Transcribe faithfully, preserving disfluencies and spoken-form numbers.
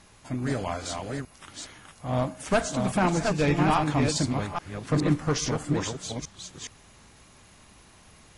often realized. Uh, threats to the family today do not come simply from impersonal forces.